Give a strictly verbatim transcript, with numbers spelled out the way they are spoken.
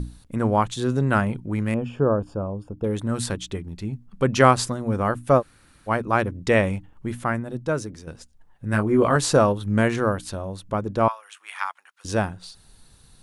In the watches of the night, we may assure ourselves that there is no such dignity, but jostling with our fellow white light of day, we find that it does exist, and that we ourselves measure ourselves by the dollars we happen to possess.